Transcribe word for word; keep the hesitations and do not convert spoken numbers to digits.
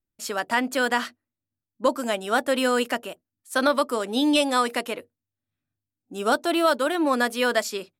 私は単調だ。僕が鶏を追いかけ、その僕を人間が追いかける。鶏はどれも同じようだし、